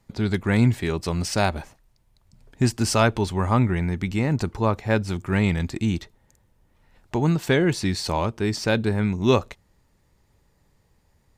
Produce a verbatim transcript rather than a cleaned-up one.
through the grain fields on the Sabbath. His disciples were hungry, and they began to pluck heads of grain and to eat. But when the Pharisees saw it, they said to him, "Look,